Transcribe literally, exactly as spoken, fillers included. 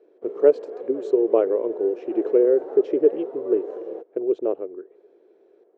But pressed to do so by her uncle, she declared that she had eaten late and was not hungry.